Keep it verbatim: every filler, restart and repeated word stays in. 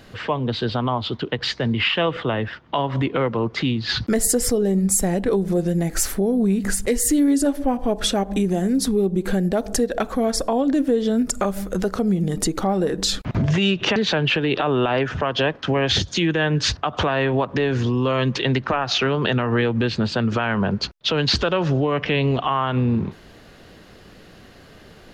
funguses and also to extend the shelf life of the herbal teas. Mister Sulin said over the next four weeks, a series of pop-up shop events will be conducted across all divisions of the community college. The camp is essentially a live project where students apply what they've learned in the classroom in a real business environment. So instead of working on